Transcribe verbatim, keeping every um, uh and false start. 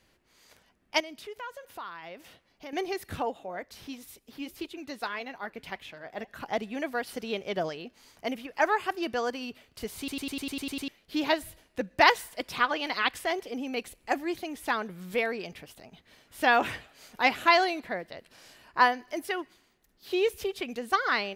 And in two thousand five, him and his cohort, he's, he's teaching design and architecture at a, at a university in Italy. And if you ever have the ability to see, he has the best Italian accent, and he makes everything sound very interesting. So I highly encourage it. Um, and so he's teaching design